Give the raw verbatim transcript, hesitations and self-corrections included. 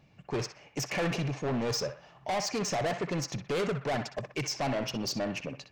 request is currently before NERSA, asking South Africans to bear the brunt of its financial mismanagement.